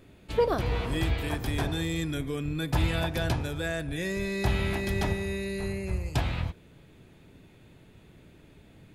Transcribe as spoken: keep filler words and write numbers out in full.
වෙනවා. හිතේ තියෙන ඉන ගොන්න කියා ගන්න බෑනේ.